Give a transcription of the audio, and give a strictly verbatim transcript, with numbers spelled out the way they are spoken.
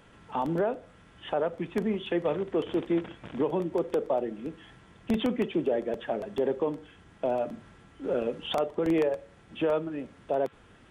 আমরা সারা পৃথিবী সেইভাবে প্রস্তুতি গ্রহণ করতে পারেনি কিছু কিছু জায়গা ছাড়া, যেরকম সাউথ কোরিয়া, জার্মানি, তারা